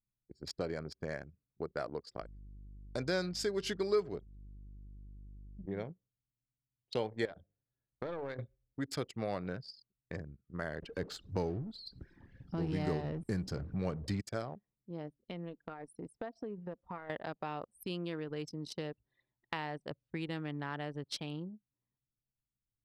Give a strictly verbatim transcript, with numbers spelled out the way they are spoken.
is to study, understand what that looks like, and then see what you can live with, you know? So, yeah. Anyway, we touch more on this in Marriage Exposed, oh, where yes. we go into more detail. Yes, in regards to especially the part about seeing your relationship as a freedom and not as a chain.